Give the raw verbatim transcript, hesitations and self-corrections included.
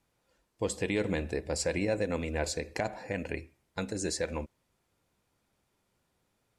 Posteriormente pasaría a denominarse Cap Henry, antes de ser nombrado.